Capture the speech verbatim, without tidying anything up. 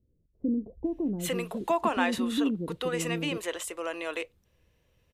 se, niin kokonaisuus, se niin kokonaisuus, kun tuli sinne viimeiselle sivulle, niin oli